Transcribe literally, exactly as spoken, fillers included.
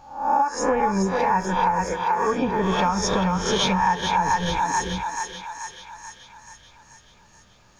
Slater moved to advertising, working for the Johnstone Fishing Advertising Agency.